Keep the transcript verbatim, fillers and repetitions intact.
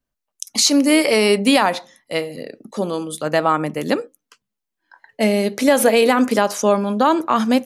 Şimdi e, diğer e, konuğumuzla devam edelim. E, Plaza Eylem Platformu'ndan Ahmet